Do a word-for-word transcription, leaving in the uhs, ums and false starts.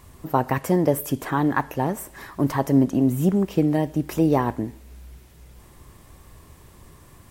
war Gattin des Titanen Atlas und hatte mit ihm sieben Kinder, die Plejaden.